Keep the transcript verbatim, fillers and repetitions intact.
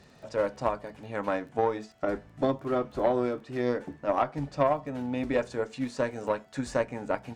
After I talk, I can hear my voice. I bump it up to all the way up to here. Now I can talk, and then maybe after a few seconds, like two seconds, I can